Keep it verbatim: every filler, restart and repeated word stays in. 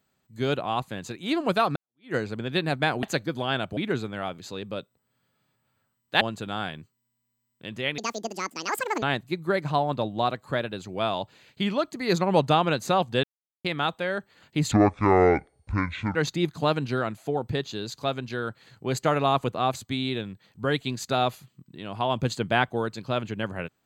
good offense. And even without Matt Wieters, I mean, they didn't have Matt Wieters. It's a good lineup. Wieters in there, obviously, but that one to nine. And Danny Duffy did the job tonight. Now let's talk about the ninth. Give Greg Holland a lot of credit as well. He looked to be his normal dominant self, didn't he? Came out there. He struck out pitcher Steve Clevenger on four pitches. Clevenger was started off with off speed and breaking stuff. You know, Holland pitched him backwards, and Clevenger never had it.